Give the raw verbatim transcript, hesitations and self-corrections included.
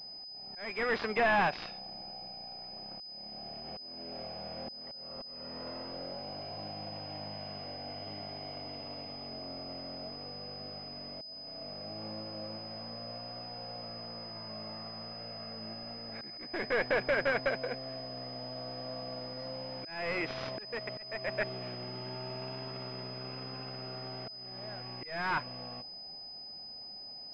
All right, give her some gas. Nice. Yeah.